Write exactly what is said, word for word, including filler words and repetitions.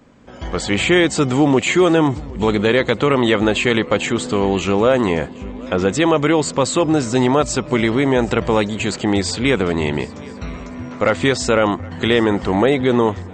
посвящается двум ученым, благодаря которым я вначале почувствовал желание, а затем обрел способность заниматься полевыми антропологическими исследованиями, профессорам Клементу Мейгану